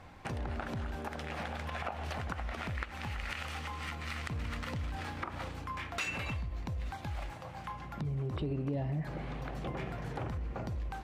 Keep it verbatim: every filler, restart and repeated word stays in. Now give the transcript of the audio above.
ये नीचे गिर गया है।